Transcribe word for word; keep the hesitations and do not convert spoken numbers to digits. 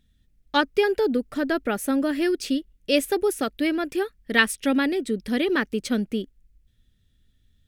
ଅତ୍ୟନ୍ତ ଦୁଃଖଦ ପ୍ରସଙ୍ଗ ହେଉଛି, ଏସବୁ ସତ୍ତ୍ୱେ ମଧ୍ୟ ରାଷ୍ଟ୍ରମାନେ ଯୁଦ୍ଧରେ ମାତିଛନ୍ତି ।